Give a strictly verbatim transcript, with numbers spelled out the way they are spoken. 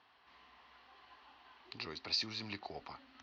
джой спроси у землекопа